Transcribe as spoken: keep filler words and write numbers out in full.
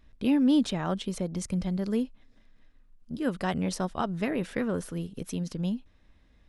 "Dear me, child," she said discontentedly. "You have gotten yourself up very frivolously, it seems to me."